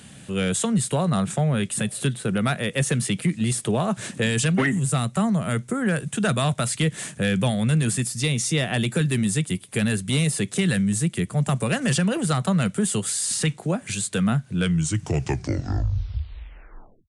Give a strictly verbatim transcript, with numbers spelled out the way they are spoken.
son histoire, dans le fond, euh, qui s'intitule tout simplement euh, S M C Q, l'histoire. Euh, j'aimerais oui. vous entendre un peu, là, tout d'abord, parce que, euh, bon, on a nos étudiants ici à, à l'école de musique qui connaissent bien ce qu'est la musique contemporaine, mais j'aimerais vous entendre un peu sur c'est quoi, justement, la musique contemporaine.